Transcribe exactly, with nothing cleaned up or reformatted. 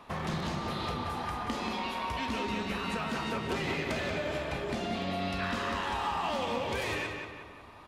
You know you got something to be, baby.